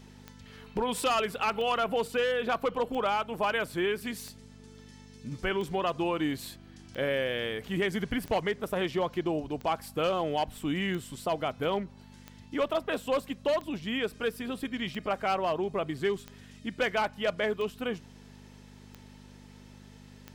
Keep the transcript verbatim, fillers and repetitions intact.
Bruno Salles, agora você já foi procurado várias vezes pelos moradores é, que residem principalmente nessa região aqui do, do Paquistão, Alto Suíço, Salgadão, e outras pessoas que todos os dias precisam se dirigir para Caruaru, para Bezerros e pegar aqui a B R duzentos e trinta e dois.